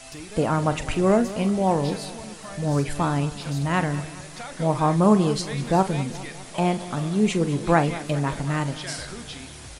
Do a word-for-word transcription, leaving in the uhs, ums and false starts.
They are much purer in morals, more refined in matter, more harmonious in government, and unusually bright in mathematics.